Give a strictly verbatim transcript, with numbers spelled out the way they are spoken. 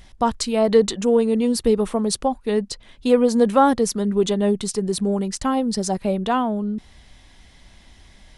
But, he added, drawing a newspaper from his pocket, here is an advertisement which I noticed in this morning's Times as I came down.